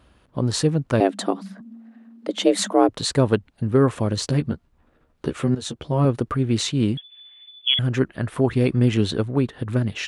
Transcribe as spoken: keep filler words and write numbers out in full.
On the seventh day of Toth, the chief scribe discovered and verified a statement that from the supply of the previous year, one hundred forty-eight measures of wheat had vanished.